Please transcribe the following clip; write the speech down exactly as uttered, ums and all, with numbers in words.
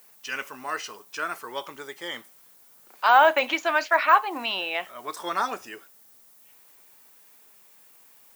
Jennifer Marshall. Jennifer, welcome to the cave. Oh, thank you so much for having me. Uh, what's going on with you?